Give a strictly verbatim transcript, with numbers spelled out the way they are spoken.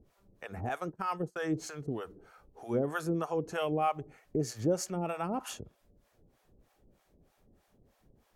and having conversations with whoever's in the hotel lobby, it's just not an option.